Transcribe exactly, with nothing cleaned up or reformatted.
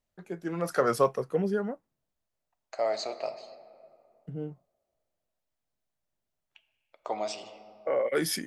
Que tiene unas cabezotas. ¿Cómo se llama? Cabezotas. Ujú. ¿Cómo así? Ay, sí.